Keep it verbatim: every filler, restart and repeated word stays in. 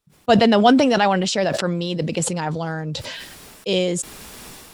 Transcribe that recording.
But then the one thing that I wanted to share that for me, the biggest thing I've learned is